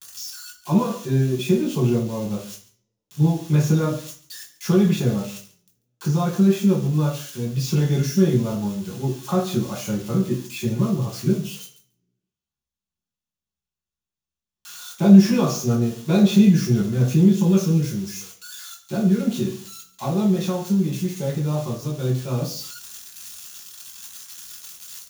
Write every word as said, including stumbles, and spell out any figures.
Ama e, şey de soracağım bu arada. Bu mesela şöyle bir şey var. Kız arkadaşıyla bunlar e, bir süre görüşmüyor yıllar boyunca. O kaç yıl aşağı yukarı bir şeyin var mı? Hatırlıyor musun? Ben düşünüyorum aslında hani ben şeyi düşünüyorum. Yani filmin sonunda şunu düşünmüştüm. Ben diyorum ki aradan beş altı yıl geçmiş belki daha fazla belki daha az.